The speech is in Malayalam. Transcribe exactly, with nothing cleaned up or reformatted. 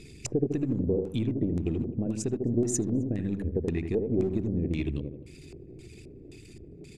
മത്സരത്തിന് മുമ്പ് ഇരു ടീമുകളും മത്സരത്തിന്റെ സെമി ഫൈനൽ ഘട്ടത്തിലേക്ക് യോഗ്യത നേടിയിരുന്നു.